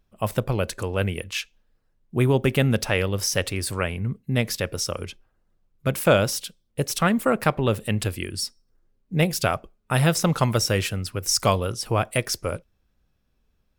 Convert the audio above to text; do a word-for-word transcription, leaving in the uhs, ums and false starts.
of the political lineage. We will begin the tale of Seti's reign next episode. But first, it's time for a couple of interviews. Next up, I have some conversations with scholars who are expert